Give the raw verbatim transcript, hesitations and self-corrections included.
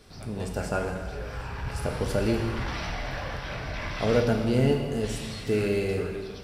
en esta saga que está por salir. Ahora también este